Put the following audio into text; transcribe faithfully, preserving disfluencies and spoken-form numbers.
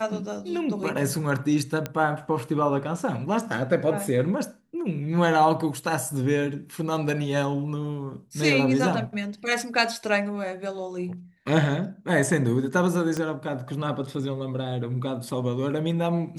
do, do, Não do me parece Rita. um artista para, para o Festival da Canção. Lá está, até pode Ah, ser, mas não, não era algo que eu gostasse de ver Fernando Daniel no, na sim, Eurovisão. exatamente. Parece um bocado estranho é, vê-lo ali. Aham, é, sem dúvida. Estavas a dizer há bocado que os Napa te faziam lembrar um bocado de Salvador. A mim dá-me